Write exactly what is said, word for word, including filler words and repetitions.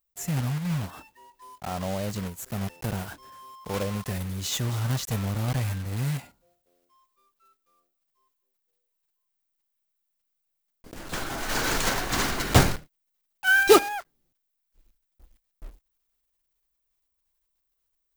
せやろ。あの親父に捕まったら俺みたいに一生話してもらわれへんで。